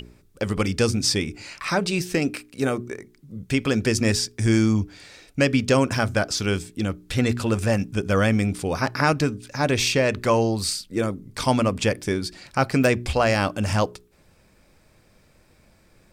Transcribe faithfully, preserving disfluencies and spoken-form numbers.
everybody doesn't see. How do you think, you know, people in business who maybe don't have that sort of, you know, pinnacle event that they're aiming for, how, how do how do shared goals, you know, common objectives, how can they play out and help